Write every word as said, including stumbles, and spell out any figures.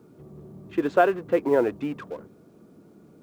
She decided to take me on a detour.